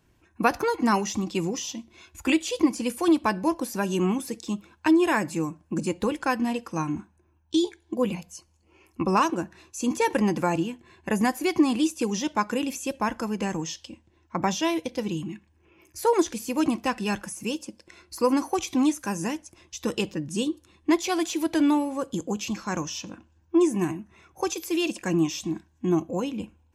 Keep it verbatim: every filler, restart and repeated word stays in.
Воткнуть наушники в уши, включить на телефоне подборку своей музыки, а не радио, где только одна реклама. И гулять. Благо, сентябрь на дворе, разноцветные листья уже покрыли все парковые дорожки. Обожаю это время. Солнышко сегодня так ярко светит, словно хочет мне сказать, что этот день – начало чего-то нового и очень хорошего. Не знаю, хочется верить, конечно, но ой ли.